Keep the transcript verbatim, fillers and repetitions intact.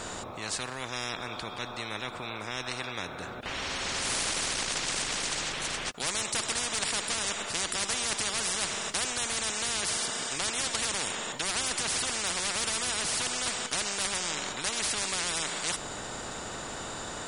يسرها أن تقدم لكم هذه المادة. ومن تقليد الحقائق في قضية غزة أن من الناس من يظهر دعاة السنة وعلماء السنة أنهم ليسوا مع